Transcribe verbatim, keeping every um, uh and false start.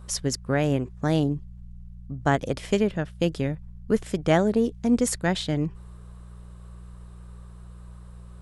dress was gray and plain, but it fitted her figure with fidelity and discretion.